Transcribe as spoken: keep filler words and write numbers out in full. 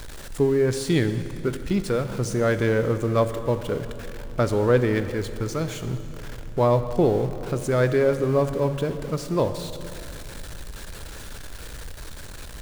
For we assume that Peter has the idea of the loved object as already in his possession, while Paul has the idea of the loved object as lost.